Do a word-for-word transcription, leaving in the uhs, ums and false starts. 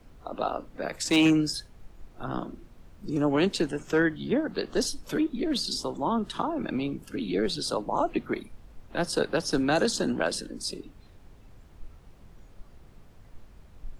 about vaccines. Um, you know, we're into the third year, but this three years is a long time. I mean, three years is a law degree. That's a that's a medicine residency.